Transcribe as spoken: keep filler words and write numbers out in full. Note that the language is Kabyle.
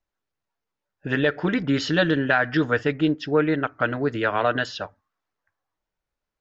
D lakul i d-yeslalen leɛǧubat-agi nettwali neqqen wid yeɣran ass-a.